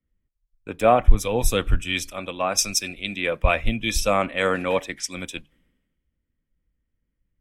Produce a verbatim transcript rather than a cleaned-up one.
The Dart was also produced under license in India by Hindustan Aeronautics Limited.